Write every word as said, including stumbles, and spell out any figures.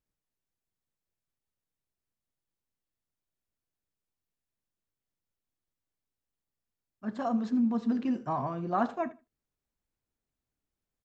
अच्छा, mission impossible की आ, ये लास्ट पार्ट।